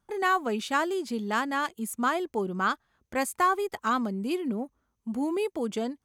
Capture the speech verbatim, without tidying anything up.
બિહારના વૈશાલી જિલ્લાના ઇસ્માઇલપુરમાં પ્રસ્તાવિત આ મંદિરનું ભૂમિપૂજન